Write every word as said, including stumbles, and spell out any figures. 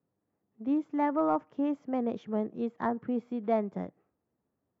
This level of case management is unprecedented.